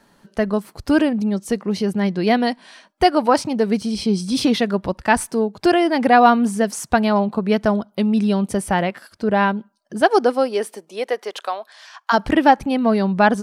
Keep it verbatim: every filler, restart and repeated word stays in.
tego, w którym dniu cyklu się znajdujemy, tego właśnie dowiecie się z dzisiejszego podcastu, który nagrałam ze wspaniałą kobietą Emilią Cesarek, która zawodowo jest dietetyczką, a prywatnie moją bardzo